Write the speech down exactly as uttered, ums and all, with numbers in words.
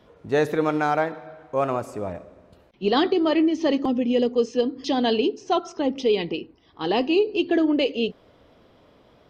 జై శ్రీమన్నారాయణ. ఓ నమః శివాయ. ఇలాంటి మరిన్ని సరికొత్త వీడియోల కోసం ఛానల్ ని సబ్స్క్రైబ్ చేయండి. అలాగే ఇక్కడ ఉండే ఈ